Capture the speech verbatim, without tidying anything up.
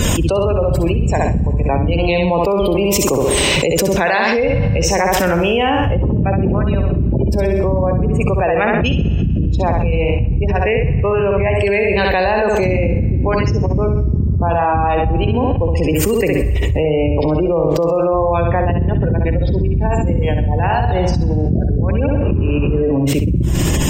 y todos los turistas, porque también es motor turístico. Estos parajes, esa gastronomía, este patrimonio histórico-artístico que además vi, o sea que fíjate todo lo que hay que ver en Alcalá, lo que supone ese motor para el turismo, pues que disfruten, eh, como digo, todos los alcalainos, pero también los turistas de Alcalá, de su patrimonio y del municipio.